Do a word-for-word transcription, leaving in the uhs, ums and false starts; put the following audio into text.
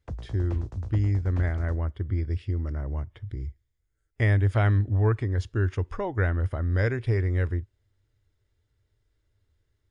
to be the man I want to be, the human I want to be. And if I'm working a spiritual program, if I'm meditating every